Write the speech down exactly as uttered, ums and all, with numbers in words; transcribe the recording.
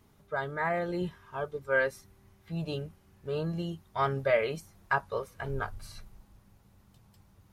Primarily herbivorous, feeding mainly on berries, apples and nuts.